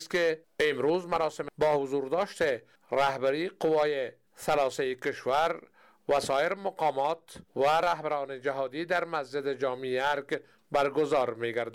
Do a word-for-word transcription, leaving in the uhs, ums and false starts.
که امروز مراسم با حضور داشته رهبری قوای ثلاثه کشور و سایر مقامات و رهبران جهادی در مسجد جامع ارگ برگزار می‌گردد.